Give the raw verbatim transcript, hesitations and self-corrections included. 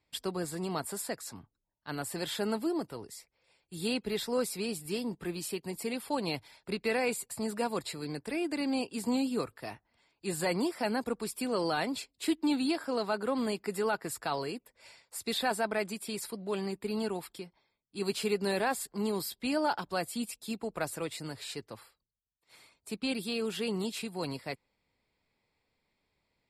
чтобы заниматься сексом. Она совершенно вымоталась. Ей пришлось весь день провисеть на телефоне, припираясь с несговорчивыми трейдерами из Нью-Йорка. Из-за них она пропустила ланч, чуть не въехала в огромный Кадиллак Эскалейд, спеша забрать детей с футбольной тренировки, и в очередной раз не успела оплатить кипу просроченных счетов. Теперь ей уже ничего не хотелось.